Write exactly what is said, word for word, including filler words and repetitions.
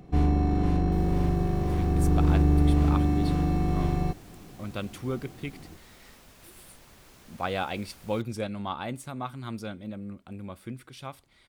Das ist wirklich beachtlich. Und dann Tour gepickt. War ja eigentlich, wollten sie ja Nummer eins machen, haben sie am Ende an Nummer fünf geschafft.